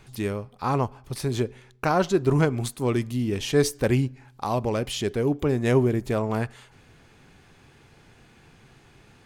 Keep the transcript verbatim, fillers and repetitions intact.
diel. Áno, v podstate, že každé druhé mužstvo ligy je šesť tri alebo lepšie. To je úplne neuveriteľné.